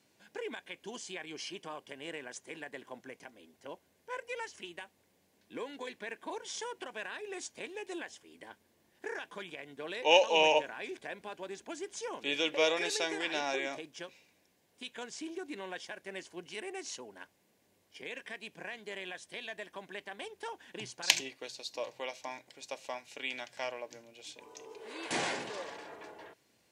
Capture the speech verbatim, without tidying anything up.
Prima che tu sia riuscito a ottenere la stella del completamento, perdi la sfida. Lungo il percorso troverai le stelle della sfida. Raccogliendole, oh oh. aumenterai il tempo a tua disposizione. Vedo il barone sanguinario. Ti consiglio di non lasciartene sfuggire nessuna. Cerca di prendere la stella del completamento, risparmi... Sì, questa, sto... Quella fan... questa fanfrina, caro, l'abbiamo già sentita.